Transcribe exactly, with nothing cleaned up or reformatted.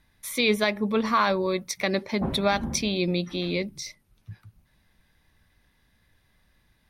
sydd â gwblhawyd gan y pedwar tîm i gyd.